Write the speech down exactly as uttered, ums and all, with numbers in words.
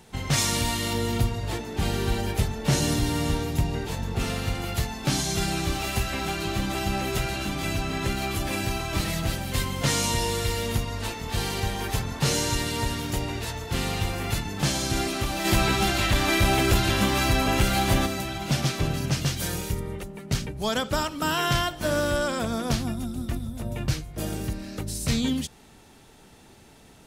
What about my love? Seems